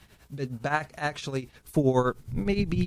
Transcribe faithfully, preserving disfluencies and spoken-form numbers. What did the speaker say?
been back actually for maybe